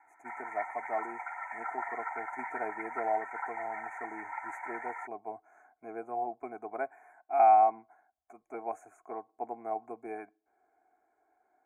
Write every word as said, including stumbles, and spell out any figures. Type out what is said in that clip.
Twitter zakladali niekoľko rokov, Twitter aj viedol, ale potom ho museli vystriedať, lebo neviedol ho úplne dobre. A to, to je vlastne skoro podobné obdobie